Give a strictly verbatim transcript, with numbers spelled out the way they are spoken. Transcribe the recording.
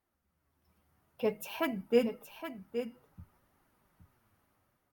كتحدد كتحدد